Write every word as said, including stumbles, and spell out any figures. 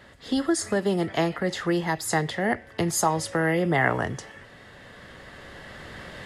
He was living in Anchorage Rehab Center in Salisbury, Maryland.